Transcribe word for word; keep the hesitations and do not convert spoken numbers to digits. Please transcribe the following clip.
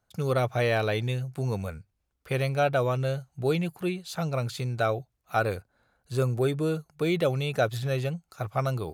नुराभायालायनो बुङोमोन, फेरेंगा दाउवानो बयनिख्रुइ सांग्रांसिन दाउ आरो जों बयबो बै दाउनि गाबज्रिनायजों खारफानांगौ।